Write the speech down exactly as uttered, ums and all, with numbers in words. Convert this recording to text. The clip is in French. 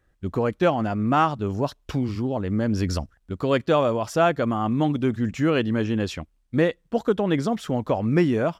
Le correcteur en a marre de voir toujours les mêmes exemples. Le correcteur va voir ça comme un manque de culture et d'imagination. Mais pour que ton exemple soit encore meilleur,